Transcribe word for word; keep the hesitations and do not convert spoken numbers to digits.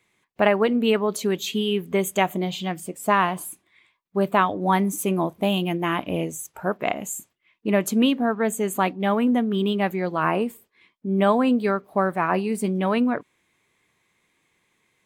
But I wouldn't be able to achieve this definition of success without one single thing, and that is purpose. You know, to me, purpose is like knowing the meaning of your life, knowing your core values, and knowing what